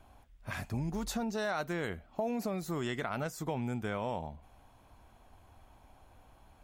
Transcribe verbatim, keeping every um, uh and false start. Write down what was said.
아, 농구 천재의 아들 허웅 선수 얘기를 안 할 수가 없는데요.